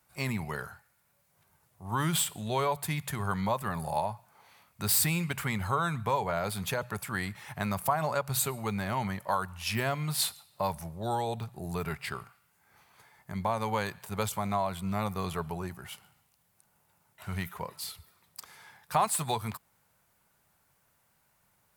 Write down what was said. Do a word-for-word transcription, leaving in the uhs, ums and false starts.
anywhere. Ruth's loyalty to her mother-in-law, the scene between her and Boaz in chapter three, and the final episode with Naomi are gems of world literature. And by the way, to the best of my knowledge, none of those are believers who he quotes. Constable concludes